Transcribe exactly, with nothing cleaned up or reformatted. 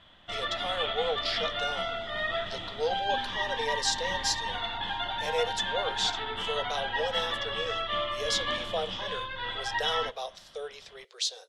The entire world shut down. The global economy at a standstill. And at its worst, for about one afternoon, the S and P five hundred was down about thirty-three percent.